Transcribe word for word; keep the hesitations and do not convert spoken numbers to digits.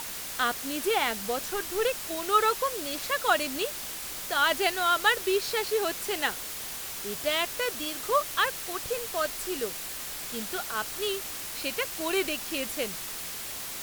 আপনি যে এক বছর ধরে কোনওরকম নেশা করেননি তা যেন আমার বিশ্বাসই হচ্ছে না! এটা একটা দীর্ঘ আর কঠিন পথ ছিল, কিন্তু আপনি সেটা করে দেখিয়েছেন।